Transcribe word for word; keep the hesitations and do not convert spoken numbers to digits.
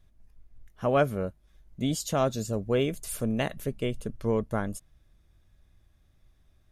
However, these charges are waived for net-vigated broadband.